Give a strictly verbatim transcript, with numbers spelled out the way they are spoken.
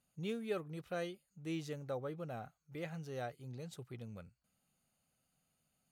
निउयर्कनिफ्राय दैजों दावबायबोना बे हानजाया इंलेण्ड सौफैदोंमोन।